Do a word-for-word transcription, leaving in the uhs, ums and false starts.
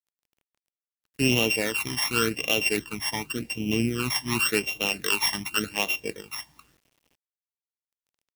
He has also served as a consultant to numerous research foundations and hospitals.